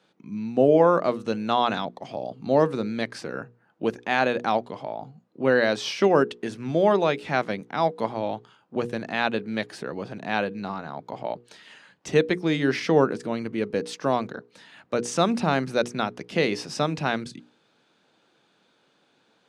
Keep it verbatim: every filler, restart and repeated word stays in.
more of the non-alcohol, more of the mixer with added alcohol, whereas short is more like having alcohol with an added mixer, with an added non-alcohol. Typically, your short is going to be a bit stronger, but sometimes that's not the case. Sometimes